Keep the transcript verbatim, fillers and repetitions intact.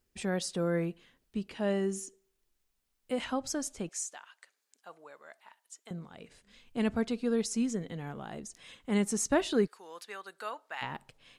share our story because it helps us take stock of where we're at in life, in a particular season in our lives. And it's especially cool to be able to go back